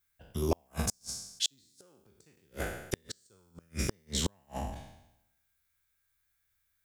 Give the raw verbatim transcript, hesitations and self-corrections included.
loss. She's so particular. There's so many things wrong.